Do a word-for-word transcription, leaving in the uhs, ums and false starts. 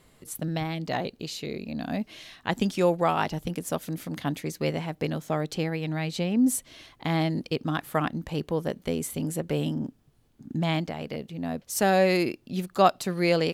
It's the mandate issue, you know. I think you're right. I think it's often from countries where there have been authoritarian regimes, and it might frighten people that these things are being mandated, you know. So you've got to really